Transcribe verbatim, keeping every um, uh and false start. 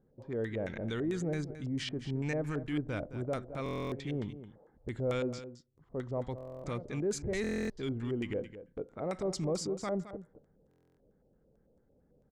here again. And the reason is you should never do that without telling your team. Because, for example, in this case, it was really good. But Thanatos, most of the time,